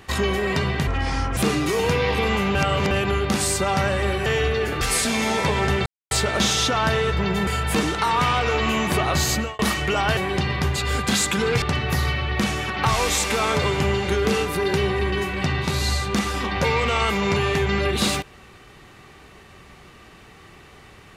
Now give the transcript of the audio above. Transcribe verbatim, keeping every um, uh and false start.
Verloren nahm eine Zeit zu unterscheiden von allem, was noch bleibt. Das Glück, Ausgang ungewiss, unannehmlich.